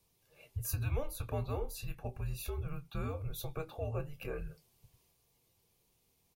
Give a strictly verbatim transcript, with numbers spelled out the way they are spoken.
Il se demande cependant si les propositions de l'auteur ne sont pas trop radicales.